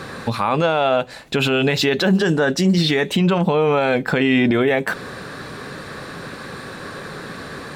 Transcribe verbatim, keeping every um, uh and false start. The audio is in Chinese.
懂行的，就是那些真正的经济学听众朋友们可以留言。